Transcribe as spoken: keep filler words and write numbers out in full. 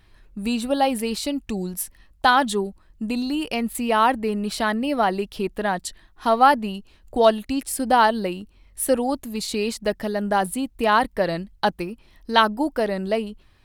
visualisation tools ਤਾਂ ਜੋ Delhi N C R ਦੇ ਨਿਸ਼ਾਨੇ ਵਾਲੇ ਖੇਤਰਾਂ ਚ ਹਵਾ ਦੀ ਕੁਆਲਿਟੀ ਚ ਸੁਧਾਰ ਲਈ ਸਰੋਤ ਵਿਸ਼ੇਸ਼ ਦਖਲਅੰਦਾਜ਼ੀ ਤਿਆਰ ਕਰਨ ਅਤੇ ਲਾਗੂ ਕਰਨ ਲਈ